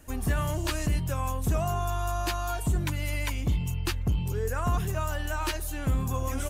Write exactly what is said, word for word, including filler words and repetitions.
Went down with it though. Torture me with all your lies and bullshit.